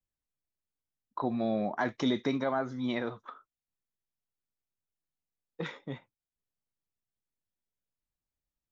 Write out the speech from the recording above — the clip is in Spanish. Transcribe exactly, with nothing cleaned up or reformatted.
como al que le tenga más miedo.